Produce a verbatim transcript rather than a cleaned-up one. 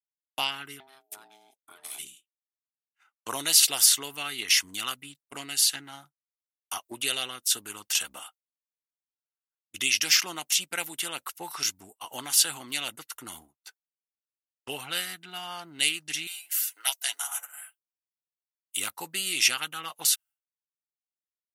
pálil krví. Pronesla slova, jež měla být pronesena a udělala, co bylo třeba. Když došlo na přípravu těla k pohřbu a ona se ho měla dotknout, pohlédla nejdřív na ten har, jako by ji žádala o